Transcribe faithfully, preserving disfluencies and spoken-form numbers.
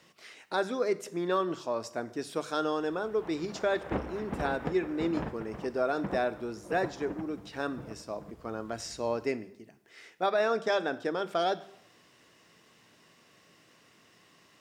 از او اطمینان خواستم که سخنان من رو به هیچ وجه به این تعبیر نمی‌کنه که دارم درد و زجر او رو کم حساب می‌کنم و ساده می‌گیرم و بیان کردم که من فقط